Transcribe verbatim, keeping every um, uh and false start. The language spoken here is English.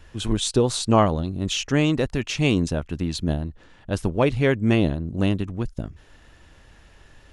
were still snarling and strained at their chains after these men as the white-haired man landed with them.